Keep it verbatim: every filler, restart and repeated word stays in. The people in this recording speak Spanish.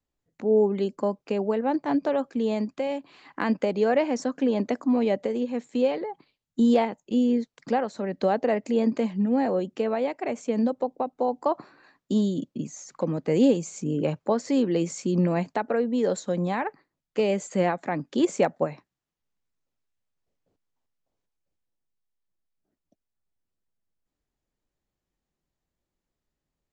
público, que vuelvan tanto los clientes anteriores, esos clientes, como ya te dije, fieles, y, a- y claro, sobre todo atraer clientes nuevos y que vaya creciendo poco a poco. Y, y s- como te dije, y si es posible y si no está prohibido soñar, que sea franquicia, pues.